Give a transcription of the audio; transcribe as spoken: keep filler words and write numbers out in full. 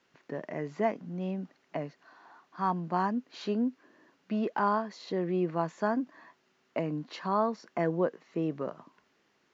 the exact name as Harbans Singh, B R Sreenivasan and Charles Edward Faber